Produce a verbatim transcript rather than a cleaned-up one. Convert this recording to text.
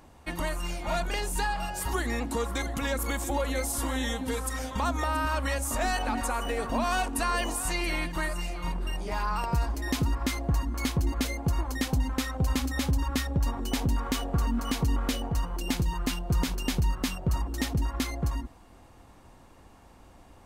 Spring cause the place before you sweep it. Mama always said that's a the whole time secret. Yeah.